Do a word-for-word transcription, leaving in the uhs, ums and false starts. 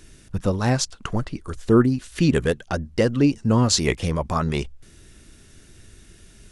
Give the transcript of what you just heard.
With the last twenty or thirty feet of it, a deadly nausea came upon me.